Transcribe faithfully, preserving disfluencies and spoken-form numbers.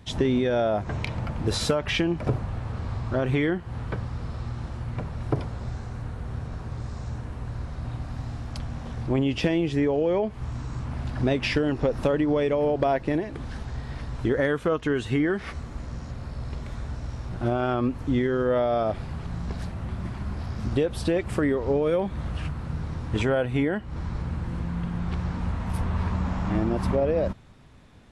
The uh, the suction right here. When you change the oil, make sure and put thirty weight oil back in it. Your air filter is here. Um, your uh, dipstick for your oil is right here, and that's about it.